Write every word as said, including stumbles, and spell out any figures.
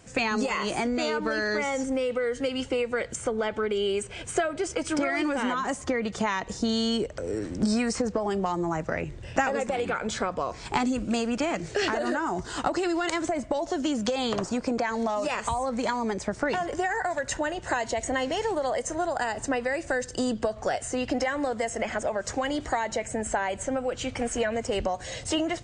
family yes, and neighbors. Family, friends, neighbors, maybe favorite celebrities. So just, it's really Darren was fun. Not a scaredy cat. He uh, used his bowling ball in the library. That and was I bet him. He got in trouble. And he maybe did. I don't know. Okay, we want to emphasize both of these games. You can download yes. all of the elements for free. And there are over twenty projects, and I made a little, it's a little, uh, it's my very first e-booklet. So you can download this, and it has over twenty projects inside, some of which you can see on the table. So you can just